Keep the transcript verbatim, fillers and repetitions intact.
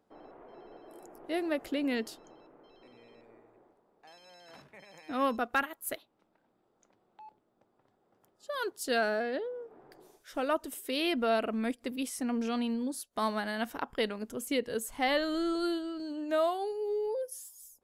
Irgendwer klingelt. Oh, Paparazzi. Chantal. Charlotte Feber möchte wissen, ob Johnny Nussbaum an einer Verabredung interessiert ist. Hell no.